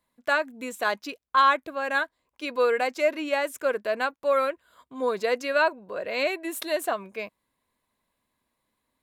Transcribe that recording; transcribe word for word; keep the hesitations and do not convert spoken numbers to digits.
ताक दिसाचीं आठ वरां कीबोर्डाचेर रियाज करतना पळोवन म्हज्या जिवाक बरें दिसलें सामकें.